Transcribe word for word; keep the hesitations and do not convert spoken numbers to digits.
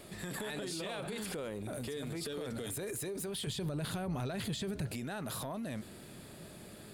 אנשי הביטקוין. כן, אנשי הביטקוין. זה מה שיושב עליך היום, עלייך יושבת הגינה, נכון?